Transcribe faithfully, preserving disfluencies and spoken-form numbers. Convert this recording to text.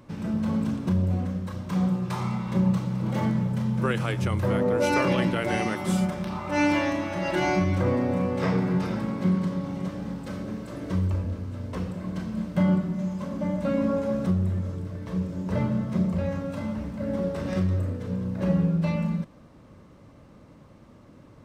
Very high jump factor, startling dynamics.